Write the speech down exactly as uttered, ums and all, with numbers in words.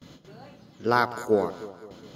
ลาบคั่ว